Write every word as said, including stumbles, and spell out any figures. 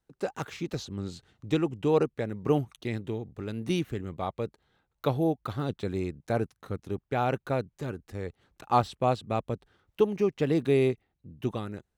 تہٕ اکشیٖتھس منٛز دِلُک دورٕ پٮ۪نہٕ برٛونٛہہ کینٛہہ دۄہ بُلندی فِلمہِ باپتھ کہو کہاں چلے درد خٲطرٕ پیار کا درد ہے تہٕ آس پاس باپتھ تم جو چلے گئے دُگانہٕ۔